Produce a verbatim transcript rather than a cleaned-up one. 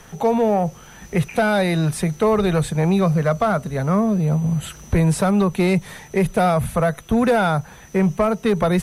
¿Cómo está el sector de los enemigos de la patria, ¿no? Digamos, pensando que esta fractura en parte parece